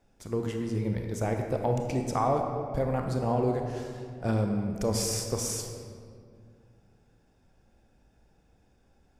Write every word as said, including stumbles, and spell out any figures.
Also logischerweise irgendwie das eigene Antlitz auch permanent müssen anschauen. Ähm, das, das